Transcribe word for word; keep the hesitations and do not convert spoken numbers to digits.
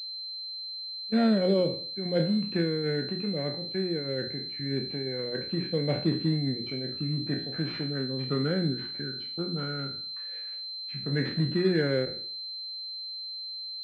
Bien, alors, on m'a dit que quelqu'un m'a raconté euh, que tu étais euh, actif dans le marketing, tu as une activité professionnelle dans ce domaine. Est-ce que tu peux me, tu peux m'expliquer euh,